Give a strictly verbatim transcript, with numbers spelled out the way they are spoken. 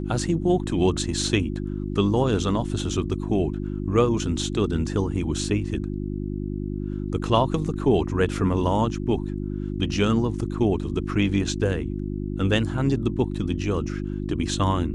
As he walked towards his seat, the lawyers and officers of the court rose and stood until he was seated. The clerk of the court read from a large book, the journal of the court of the previous day, and then handed the book to the judge to be signed.